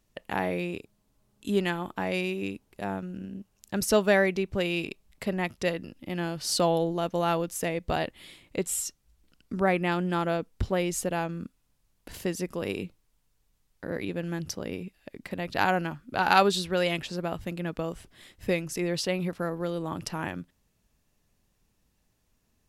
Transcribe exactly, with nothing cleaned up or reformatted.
I, you know, I, um, I'm still very deeply connected in a soul level, I would say, but it's right now not a place that I'm physically or even mentally connected. I don't know. I, I was just really anxious about thinking of both things, either staying here for a really long time